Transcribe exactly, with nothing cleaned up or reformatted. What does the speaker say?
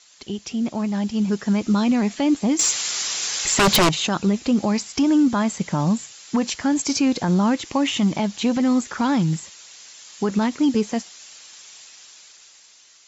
eighteen or nineteen who commit minor offenses, such as shoplifting or stealing bicycles, which constitute a large portion of juveniles' crimes, would likely be sus-